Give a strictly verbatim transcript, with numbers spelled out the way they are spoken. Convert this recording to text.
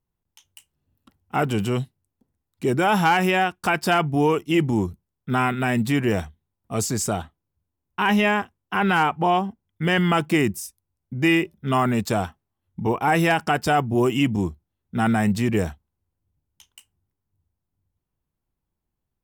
Ajụjụ: Kedu aha ahịa kacha buo ibu na Naịjirịa? Ọsịsa: ahịa a na-akpọ Main Market dị n'Ọnịcha bụ ahịa kacha buo ibu na Naịjirịa.